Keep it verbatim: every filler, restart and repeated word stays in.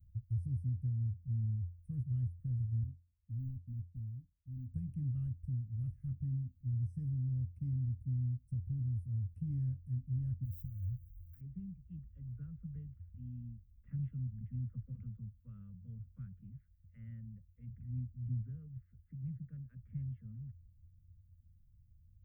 associated with the first vice president, Goodluck Mokhtar. I'm thinking back to what happened when the civil war came between supporters of Kiir and Riek Machar. I think it exacerbates the tensions between supporters of uh, both parties, and it re- deserves significant attention.